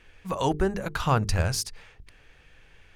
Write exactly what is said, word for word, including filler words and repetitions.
opened a contest